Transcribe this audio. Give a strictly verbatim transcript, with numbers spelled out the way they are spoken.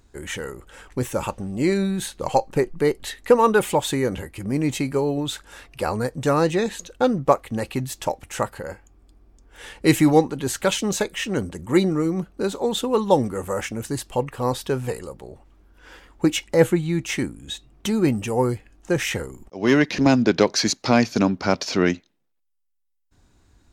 show, with the Hutton News, the Hot Pit Bit, Commander Flossie and her community goals, Galnet Digest and Buck Naked's Top Trucker. If you want the discussion section and the green room, there's also a longer version of this podcast available. Whichever you choose, do enjoy the show. A weary commander docks his Python on pad three.